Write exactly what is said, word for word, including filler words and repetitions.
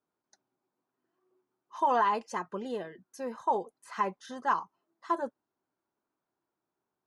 后来贾布列尔最后才知道他的